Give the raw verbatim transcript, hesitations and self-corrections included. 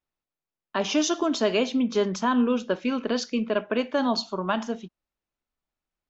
Això s'aconsegueix mitjançant l'ús de filtres que interpreten els formats de fitxers.